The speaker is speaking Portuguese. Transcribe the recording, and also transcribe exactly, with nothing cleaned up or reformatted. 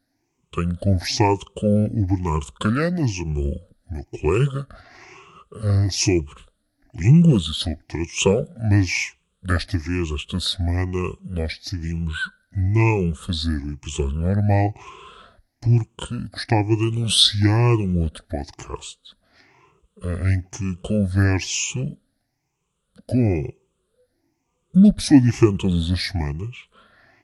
Tenho conversado com o Bernardo Calhanas, o meu, o meu colega, uh, sobre línguas e sobre tradução, mas desta vez, esta semana, nós decidimos não fazer o episódio normal porque gostava de anunciar um outro podcast uh, em que converso com uma pessoa diferente todas as semanas